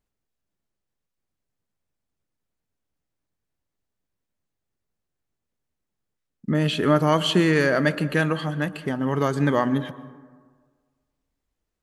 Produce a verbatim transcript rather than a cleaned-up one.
ماشي، ما تعرفش اماكن كده نروحها هناك يعني؟ برضه عايزين نبقى عاملين